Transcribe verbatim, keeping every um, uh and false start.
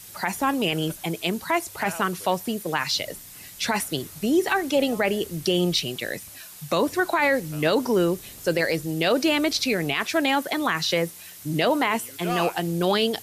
press-on manis, and Impress press-on falsies lashes. Trust me, these are getting ready game changers. Both require no glue, so there is no damage to your natural nails and lashes, no mess, and no annoying